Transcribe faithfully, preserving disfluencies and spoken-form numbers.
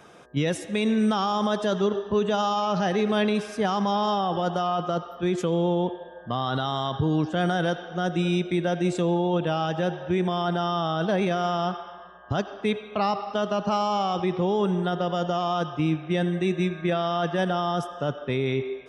യസ്മിന്നാമ ചതുർഭുജാ ഹരിമണിശ്യാമാവദാതത്വിഷോ നാനാഭൂഷണരത്നദീപിതദിശോ രാജദ്വിമാനാലയാ ഭക്തിപ്രാപ്ത തഥാവിധോന്നതപദാ ദിവ്യന്തി ദിവ്യാജനാസ്തത്തെ